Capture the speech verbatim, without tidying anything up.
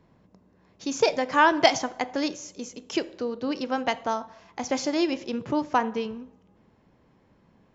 He said the current batch of athletes is equipped to do even better especially with improved funding